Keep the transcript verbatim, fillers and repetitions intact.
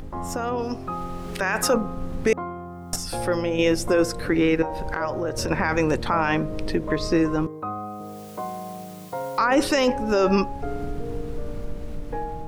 So that's a big for me, is those creative outlets and having the time to pursue them. I think the